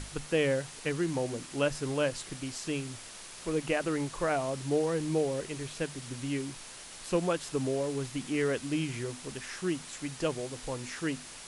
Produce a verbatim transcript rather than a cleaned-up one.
But there, every moment, less and less could be seen, for the gathering crowd more and more intercepted the view. So much the more was the ear at leisure, for the shrieks redoubled upon shriek,